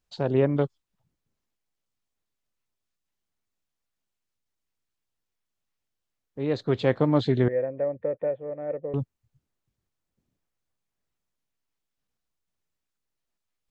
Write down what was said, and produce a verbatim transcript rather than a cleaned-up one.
saliendo. Y escuché como si le hubieran dado un totazo a un árbol.